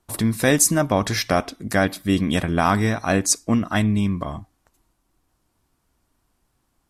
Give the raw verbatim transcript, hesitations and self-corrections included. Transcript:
Auf dem Felsen erbaute Stadt galt wegen ihrer Lage als uneinnehmbar.